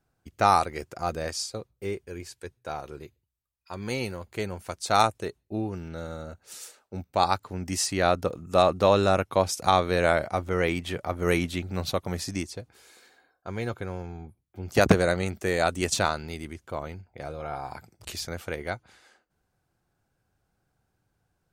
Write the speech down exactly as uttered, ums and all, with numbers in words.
i target adesso e rispettarli, a meno che non facciate un, uh, un pack, un D C A, do, do, dollar cost aver, average, averaging, non so come si dice, a meno che non puntiate veramente a dieci anni di Bitcoin, e allora chi se ne frega.